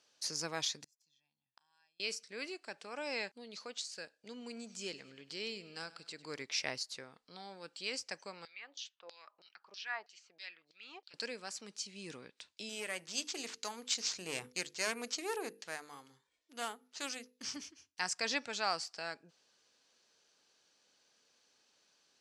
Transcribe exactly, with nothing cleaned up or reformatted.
за ваши достижения. Есть люди, которые, ну, не хочется, ну, мы не делим людей на категории, к счастью. Но вот есть такой момент, что окружаете себя людьми, которые вас мотивируют. И родители в том числе. Ир, тебя мотивирует твоя мама? Да, всю жизнь. А скажи, пожалуйста,